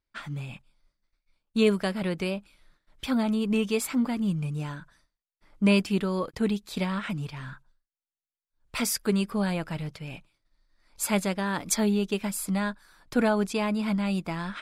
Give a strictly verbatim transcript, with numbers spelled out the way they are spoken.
하매 예후가 가로되 평안이 네게 상관이 있느냐 내 뒤로 돌이키라 하니라. 파수꾼이 고하여 가로되 사자가 저희에게 갔으나 돌아오지 아니하나이다